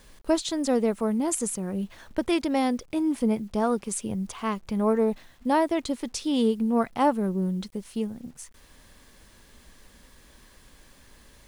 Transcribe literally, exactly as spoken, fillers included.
Questions are therefore necessary, but they demand infinite delicacy and tact in order neither to fatigue nor ever wound the feelings.